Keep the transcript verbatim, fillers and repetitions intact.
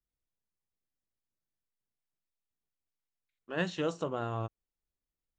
ماشي يا اسطى. ما